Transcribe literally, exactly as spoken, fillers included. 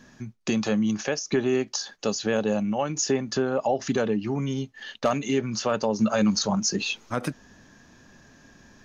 den Termin festgelegt. Das wäre der neunzehnte, auch wieder der Juni, dann eben zweitausendeinundzwanzig. Hattet